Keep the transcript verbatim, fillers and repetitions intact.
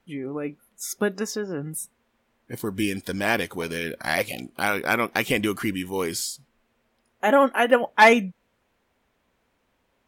you. Like, split decisions. If we're being thematic with it, I can I I don't I can't do a creepy voice. I don't I don't I